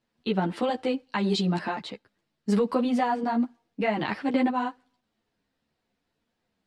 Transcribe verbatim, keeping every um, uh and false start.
Ivan Folety a Jiří Macháček. Zvukový záznam Gajana Achvedenová.